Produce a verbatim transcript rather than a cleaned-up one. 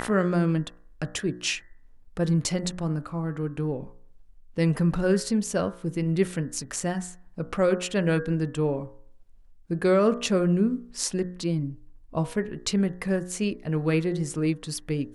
For a moment, a twitch, but intent upon the corridor door. Then composed himself with indifferent success, approached and opened the door. The girl Cho Nu slipped in, offered a timid curtsy, and awaited his leave to speak.